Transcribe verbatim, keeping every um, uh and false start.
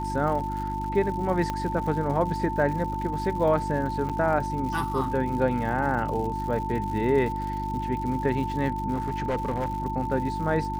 porque uma vez que você tá fazendo hobby, você tá ali, né, porque você gosta, né, você não tá assim se importando em ganhar ou se vai perder. A gente vê que muita gente, né, no futebol provoca por conta disso, mas